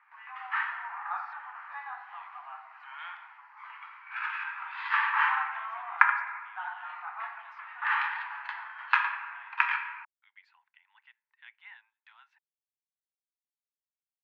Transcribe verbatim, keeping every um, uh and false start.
안쪽으로 빼놨어, 봐봐. 나중에 나가면 Ubisoft game, like it again does